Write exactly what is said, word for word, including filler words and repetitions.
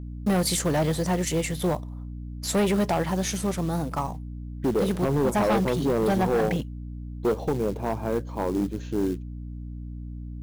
没有基础了解，所以他就直接去做，所以就会导致他的试错成本很高。是的，他就不不再换皮，不断在换皮。对，后面他还考虑就是